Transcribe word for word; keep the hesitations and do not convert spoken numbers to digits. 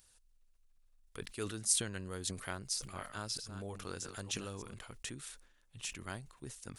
But Guildenstern and Rosencrantz are as immortal as Angelo and Tartuffe, and should rank with them